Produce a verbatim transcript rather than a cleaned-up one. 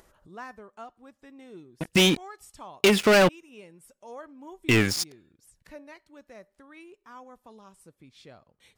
Lather up with the news, the sports talk, Israel comedians, or movie is reviews. Connect with that three-hour philosophy show.